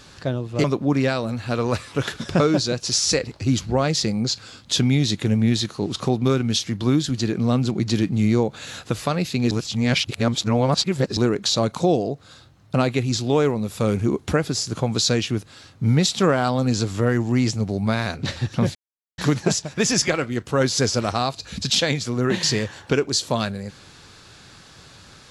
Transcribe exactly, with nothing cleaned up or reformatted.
kind of... Uh, that Woody Allen had allowed a composer to set his writings to music in a musical. It was called Murder Mystery Blues. We did it in London. We did it in New York. The funny thing is, with lyrics, I call... and I get his lawyer on the phone, who prefaces the conversation with, Mister Allen is a very reasonable man. Goodness, this is going to be a process and a half to change the lyrics here, but it was fine.